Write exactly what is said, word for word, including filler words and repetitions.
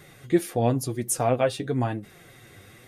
Gifhorn sowie zahlreiche Gemeinden.